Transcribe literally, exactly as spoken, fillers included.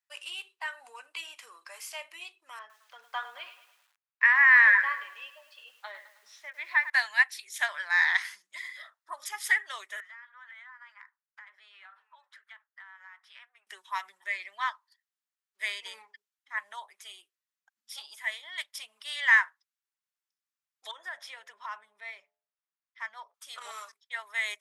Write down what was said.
Tôi ít đang muốn đi thử cái xe buýt mà tầng tầng ấy. À, có thời gian để đi không chị? Ờ, xe buýt hai tầng á, chị sợ là không sắp xếp nổi thời gian luôn đấy Lan Anh ạ. Tại vì hôm chủ nhật à, là chị em mình từ Hòa Bình về đúng không? Về đến ừ. Hà Nội thì chị thấy lịch trình ghi là bốn giờ chiều từ Hòa Bình về Hà Nội thì ừ. một giờ chiều về